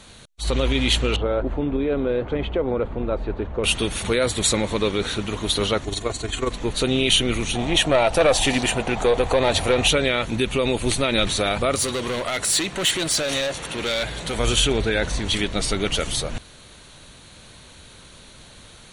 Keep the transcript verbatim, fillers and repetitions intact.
Postanowiliśmy, że ufundujemy częściową refundację tych kosztów pojazdów samochodowych druhu strażaków z własnych środków, co niniejszym już uczyniliśmy, a teraz chcielibyśmy tylko dokonać wręczenia dyplomów uznania za bardzo dobrą akcję i poświęcenie, które towarzyszyło tej akcji dziewiętnastego czerwca.